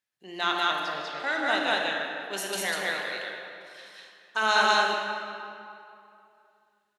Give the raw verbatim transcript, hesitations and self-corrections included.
Not her mother was a tarot reader. Um,